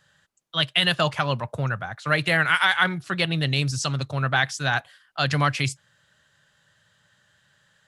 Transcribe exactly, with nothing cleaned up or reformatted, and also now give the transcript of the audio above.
like N F L caliber cornerbacks right there. And I, I'm forgetting the names of some of the cornerbacks that uh, Jamar Chase